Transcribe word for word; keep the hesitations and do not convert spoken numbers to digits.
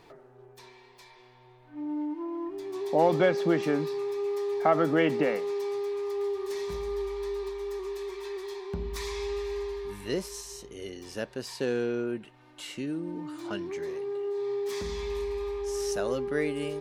All best wishes. Have a great day. This is episode two hundred, celebrating